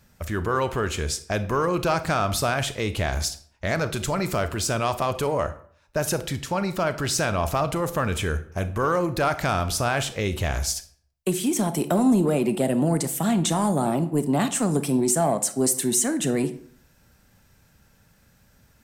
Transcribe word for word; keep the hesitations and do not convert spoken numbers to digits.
of your Burrow purchase at burrow.com slash ACAST and up to twenty-five percent off outdoor. That's up to twenty-five percent off outdoor furniture at burrow.com slash ACAST. If you thought the only way to get a more defined jawline with natural-looking results was through surgery,